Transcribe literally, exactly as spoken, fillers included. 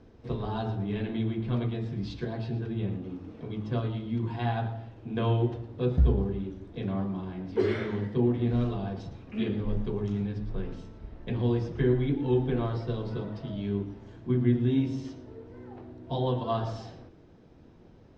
The lies of the enemy, we come against the distractions of the enemy, and we tell you, you have no authority in our minds. You have no authority in our lives. You have no authority in this place. And Holy Spirit, we open ourselves up to you. We release all of us